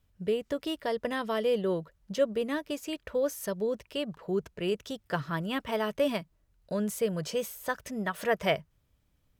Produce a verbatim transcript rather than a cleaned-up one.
बेतुकी कल्पना वाले लोग जो बिना किसी ठोस सबूत के भूत प्रेत की कहानियाँ फैलाते हैं, उनसे मुझे सख्त नफरत है।